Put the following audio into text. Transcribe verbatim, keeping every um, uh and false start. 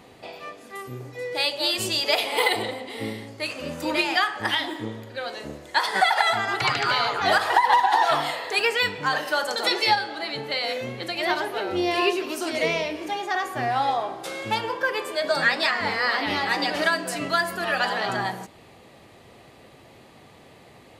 대기실에 대기 도인가? 그러네. 무대 밑에. 대기실? 아 좋아 좋아. 챔피언 무대 밑에 효정이 살았어요. 대기실 무속에 효정이 살았어요. 행복하게 지내던 아니야 아니야 아니야 아니야 그런 진부한 스토리를 가지 말자.